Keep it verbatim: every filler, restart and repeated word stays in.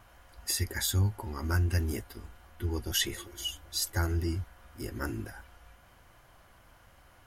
Se casó con Amanda Nieto, tuvo dos hijos, Stanley y Amanda.